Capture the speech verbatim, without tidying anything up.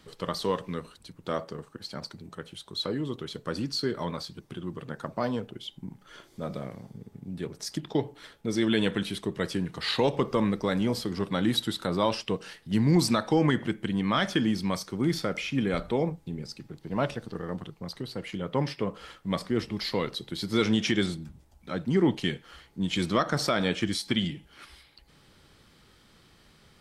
второсортных депутатов Христианско-демократического союза, то есть оппозиции, а у нас идет предвыборная кампания, то есть надо делать скидку на заявление политического противника, шепотом наклонился к журналисту и сказал, что ему знакомые предприниматели из Москвы сообщили о том, немецкие предприниматели, которые работают в Москве, сообщили о том, что в Москве ждут Шольца. То есть это даже не через одни руки, не через два касания, а через три.